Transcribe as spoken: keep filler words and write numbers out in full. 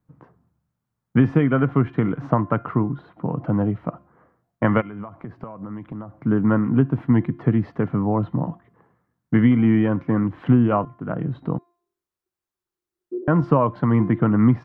Vi seglade först till Santa Cruz på Teneriffa. En väldigt vacker stad med mycket nattliv, men lite för mycket turister för vår smak. Vi ville ju egentligen fly allt det där just då. En sak som vi inte kunde missa